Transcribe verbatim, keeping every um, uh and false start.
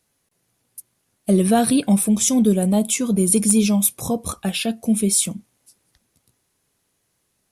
Elle varie en fonction de la nature des exigences propres à chaque confession.